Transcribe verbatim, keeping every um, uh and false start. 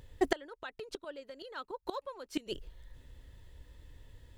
పట్టించుకోలేదని నాకు కోపం వచ్చింది.